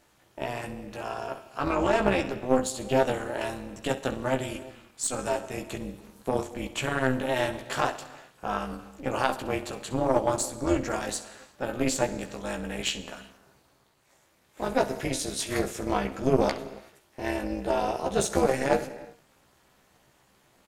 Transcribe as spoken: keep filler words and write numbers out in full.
And uh, I'm going to laminate the boards together and get them ready so that they can both be turned and cut. Um, you'll have to wait till tomorrow once the glue dries, but at least I can get the lamination done. Well, I've got the pieces here for my glue up, and uh, I'll just go ahead